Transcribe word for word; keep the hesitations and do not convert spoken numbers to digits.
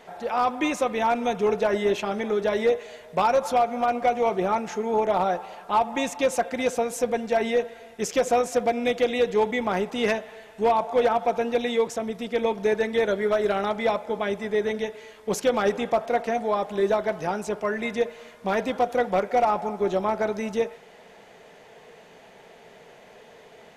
कि आप भी इस अभियान में जुड़ जाइए, शामिल हो जाइए। भारत स्वाभिमान का जो अभियान शुरू हो रहा है, आप भी इसके सक्रिय सदस्य बन जाइए। इसके सदस्य बनने के लिए जो भी माहिती है वो आपको यहाँ पतंजलि योग समिति के लोग दे देंगे, रवि भाई राणा भी आपको माहिती दे देंगे। उसके माहिती पत्रक हैं, वो आप ले जाकर ध्यान से पढ़ लीजिए। माहिती पत्रक भरकर आप उनको जमा कर दीजिए।